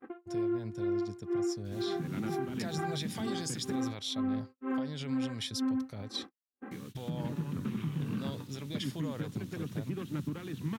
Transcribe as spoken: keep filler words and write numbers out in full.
To ja wiem teraz, gdzie ty pracujesz. W każdym razie fajnie, że jesteś teraz w Warszawie. Fajnie, że możemy się spotkać, bo no, zrobiłaś furorę tym płytem.